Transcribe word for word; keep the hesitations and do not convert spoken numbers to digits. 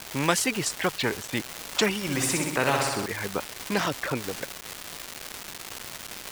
ꯃꯁꯤꯒꯤ ꯁ꯭ꯇ꯭ꯔꯛꯆꯔ ꯑꯁꯤ ꯆꯍꯤ ꯂꯤꯁꯤꯡ ꯇꯔꯥ ꯁꯨꯔꯦ ꯍꯥꯏꯕ ꯅꯍꯥꯛ ꯈꯪꯂꯕ꯭ꯔꯥ?